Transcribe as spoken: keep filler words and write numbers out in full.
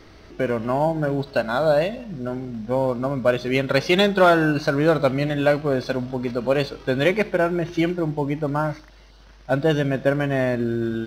pero no me gusta nada, eh. No, no, no me parece bien. Recién entro al servidor, también el lag puede ser un poquito por eso. Tendré que esperarme siempre un poquito más antes de meterme en el